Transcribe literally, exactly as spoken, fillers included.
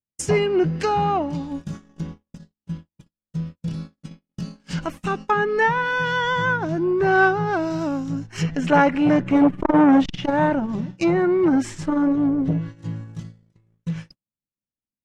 seem to go. I thought by now, no, it's like looking for a shadow in the sun.